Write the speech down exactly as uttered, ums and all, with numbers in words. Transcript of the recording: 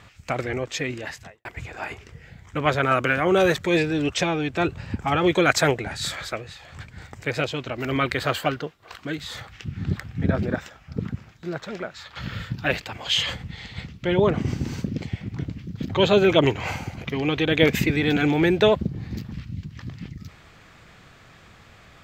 tarde-noche y ya está, ya me quedo ahí. No pasa nada, pero aún después de duchado y tal, ahora voy con las chanclas, ¿sabes? Que esa es otra, menos mal que es asfalto, ¿veis? Mirad, mirad, las chanclas, ahí estamos. Pero bueno, cosas del camino, que uno tiene que decidir en el momento.